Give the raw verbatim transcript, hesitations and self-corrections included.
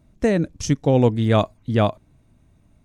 teen psykologia- ja